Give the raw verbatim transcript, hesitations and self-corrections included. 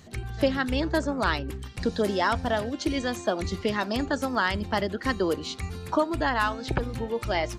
Ferramentas online. Tutorial para a utilização de ferramentas online para educadores. Como dar aulas pelo Google Classroom.